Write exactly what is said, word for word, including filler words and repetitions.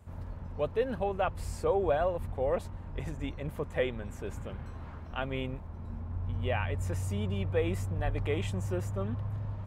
What didn't hold up so well, of course, is the infotainment system. I mean, yeah, it's a C D-based navigation system,